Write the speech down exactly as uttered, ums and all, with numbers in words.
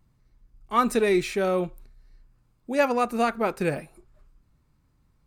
On today's show, we have a lot to talk about today.